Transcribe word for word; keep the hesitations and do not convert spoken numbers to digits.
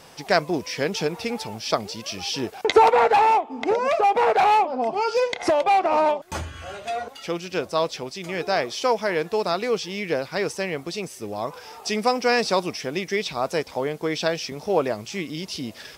干部全程听从上级指示，走报道，走报道，走报道。求职者遭囚禁虐待，受害人多达六十一人，还有三人不幸死亡。警方专案小组全力追查，在桃园龟山寻获两具遗体，